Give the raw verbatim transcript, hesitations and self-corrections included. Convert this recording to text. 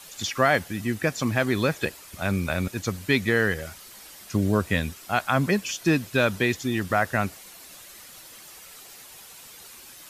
described, you've got some heavy lifting, and, and it's a big area to work in. I, I'm interested, uh, based on your background,